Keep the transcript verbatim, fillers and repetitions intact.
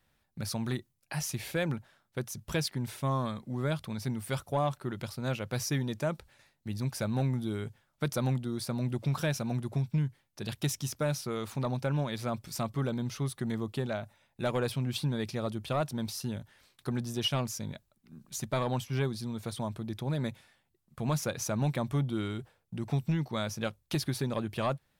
m'a semblé assez faible. En fait, c'est presque une fin ouverte où on essaie de nous faire croire que le personnage a passé une étape, mais disons que ça manque de, en fait, ça manque de, ça manque de concret, ça manque de contenu. C'est-à-dire qu'est-ce qui se passe euh, fondamentalement. Et c'est un, peu, c'est un peu la même chose que m'évoquait la, la relation du film avec les radios pirates, même si, euh, comme le disait Charles, c'est, c'est pas vraiment le sujet, ou sinon de façon un peu détournée, mais pour moi, ça, ça manque un peu de, de contenu, quoi. C'est-à-dire, qu'est-ce que c'est une radio pirate ?